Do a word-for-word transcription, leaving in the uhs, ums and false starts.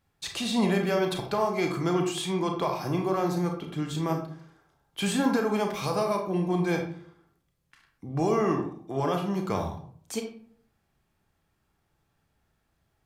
시키신 일에 비하면 적당하게 금액을 주신 것도 아닌 거라는 생각도 들지만 주시는 대로 그냥 받아갖고 온 건데 뭘 원하십니까? 지...